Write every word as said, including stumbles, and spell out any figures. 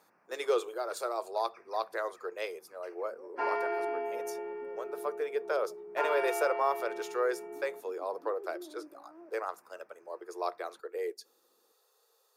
then he goes, we gotta set off lock, lockdown's grenades. And you're like, what? Lockdown has grenades? When the fuck did he get those? Anyway, they set them off and it destroys, thankfully, all the prototypes. Just gone. They don't have to clean up anymore because lockdown's grenades.